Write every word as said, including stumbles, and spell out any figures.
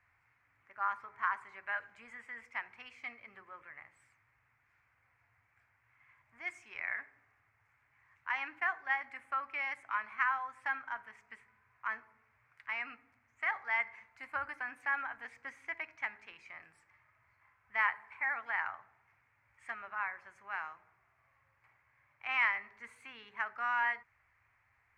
The gospel passage about Jesus' temptation in the wilderness. This year, I am felt led to focus on how some of the spe- on I am felt led to focus on some of the specific temptations that parallel some of ours as well, and to see how God